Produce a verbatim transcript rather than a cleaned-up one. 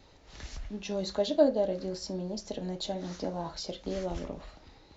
джой скажи когда родился министр в начальных делах сергей лавров